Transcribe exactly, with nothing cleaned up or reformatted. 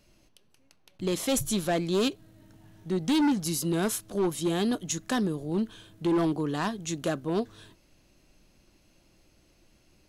Les festivaliers de deux mille dix-neuf proviennent du Cameroun, de l'Angola, du Gabon,